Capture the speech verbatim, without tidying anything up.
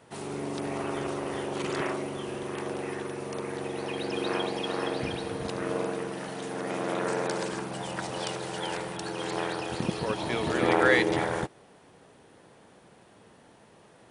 This horse feels really great.